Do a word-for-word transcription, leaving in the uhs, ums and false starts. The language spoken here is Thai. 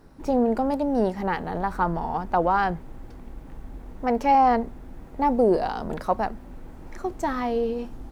จริงมันก็ไม่ได้มีขนาดนั้นแหละค่ะหมอแต่ว่ามันแค่น่าเบื่อเหมือนเขาแบบเข้าใจ